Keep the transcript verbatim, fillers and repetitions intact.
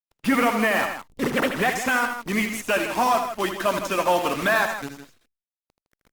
Give it up now. Next time, you need to study hard before you come into the home of the masters.